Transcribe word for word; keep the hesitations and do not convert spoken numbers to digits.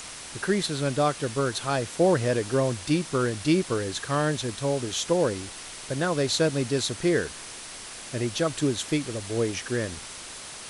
The creases on Doctor Bird's high forehead had grown deeper and deeper as Carnes had told his story, but now they suddenly disappeared, and he jumped to his feet with a boyish grin.